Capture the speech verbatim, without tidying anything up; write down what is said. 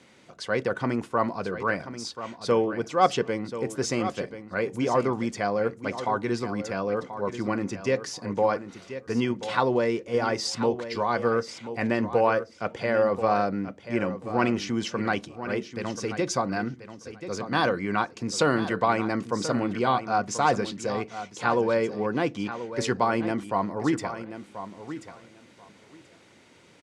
right? They're coming from other right, brands. From other so brands. with dropshipping, so it's the same thing, right? We are the retailer, like Target is the retailer, or if you went into Dick's and bought the new Callaway A I Smoke driver and then bought a pair of, um, you know, running shoes from Nike, right? They don't say Dick's on them. It doesn't matter. You're not concerned. You're buying them from someone beyond, uh, besides, I should say, Callaway or Nike, because you're buying them from a retailer.